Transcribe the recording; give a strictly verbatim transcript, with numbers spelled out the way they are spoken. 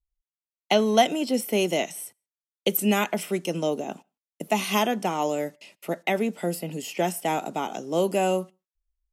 And let me just say this. It's not a freaking logo. If I had a dollar for every person who's stressed out about a logo,